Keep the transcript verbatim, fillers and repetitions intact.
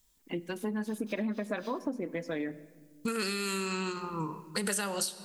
Entonces, no sé si quieres empezar vos o si empiezo yo. Mm, empezamos.